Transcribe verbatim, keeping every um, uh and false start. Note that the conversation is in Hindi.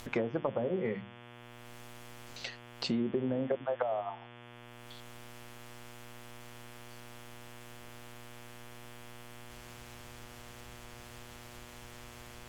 कैसे पता है ये? चीटिंग नहीं करने का।